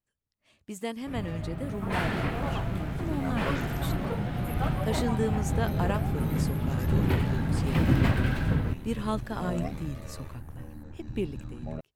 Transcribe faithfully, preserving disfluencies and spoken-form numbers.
Bizden hemen önce de Rumlar geliyor. Ama onlar da gitmişler. Taşındığımızda Arap Fırını sokağa gördüğümüz yere bir halka ait değildi sokaklar. Hep birlikteydik.